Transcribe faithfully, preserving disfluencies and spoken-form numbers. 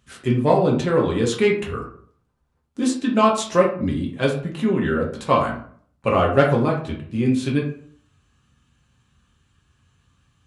involuntarily escaped her. This did not strike me as peculiar at the time, but I recollected the incident